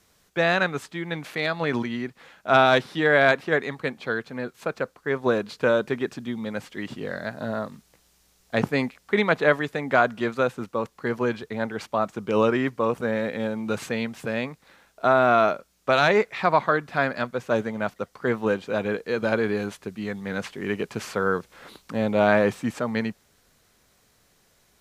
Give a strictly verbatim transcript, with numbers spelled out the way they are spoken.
Ben. I'm the student and family lead uh, here at here at Imprint Church, and it's such a privilege to to get to do ministry here. Um, I think pretty much everything God gives us is both privilege and responsibility, both in, in the same thing. Uh, but I have a hard time emphasizing enough the privilege that it that it is to be in ministry, to get to serve, and I see so many